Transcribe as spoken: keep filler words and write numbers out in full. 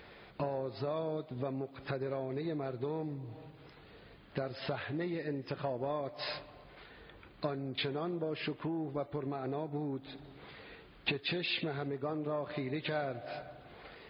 آزاد و مقتدرانه مردم در صحنه انتخابات آنچنان با شکوه و پرمعنا بود که چشم همگان را خیره کرد